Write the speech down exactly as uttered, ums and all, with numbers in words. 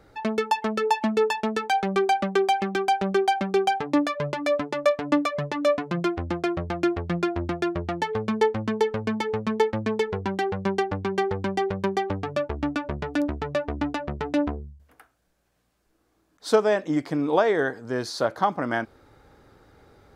So then you can layer this uh, accompaniment.